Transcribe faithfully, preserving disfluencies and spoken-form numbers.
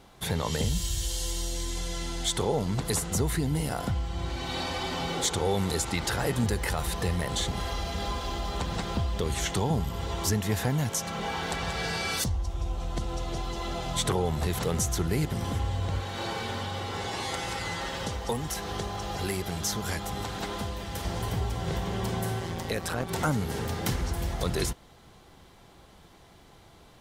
Phänomen? Strom ist so viel mehr. Strom ist die treibende Kraft der Menschen. Durch Strom sind wir vernetzt. Strom hilft uns zu leben und Leben zu retten. Er treibt an und ist